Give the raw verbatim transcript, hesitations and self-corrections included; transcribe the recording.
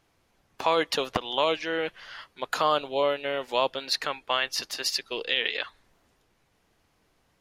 Part of the larger Macon-Warner-Robins Combined Statistical Area.